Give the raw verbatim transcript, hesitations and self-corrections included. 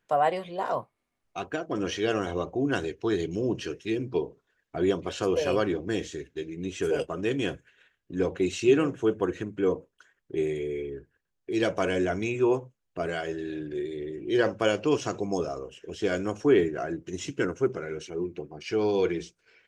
para varios lados. Acá cuando llegaron las vacunas, después de mucho tiempo, habían pasado sí. ya varios meses del inicio sí. de la pandemia, lo que hicieron fue, por ejemplo, eh, era para el amigo, para el, eh, eran para todos acomodados. O sea, no fue, al principio no fue para los adultos mayores,